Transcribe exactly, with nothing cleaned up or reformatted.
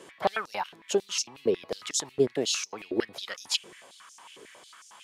他认为啊，遵循美德就是面对所有问题的一切。